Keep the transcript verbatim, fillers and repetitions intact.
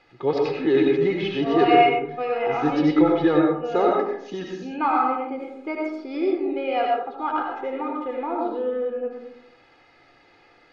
Grosse clique, je vais dire. Ouais, ouais, ouais. Vous étiez combien? Cinq? Six? Non, on était sept filles, mais euh, franchement, actuellement, actuellement, je